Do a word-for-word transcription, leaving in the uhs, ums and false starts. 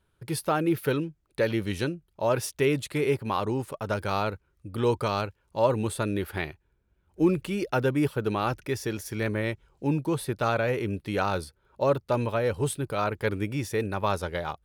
Pakistani film, ٹیلی vision اور stage کے ایک معروف اداکار، گلوکار اور مصنف ہیں۔ ان کی ادبی خدمات کے سلسلے میں ان کو ستارۂ امتیاز اور تمغۂ حسن کارکردگی سے نوازا گیا۔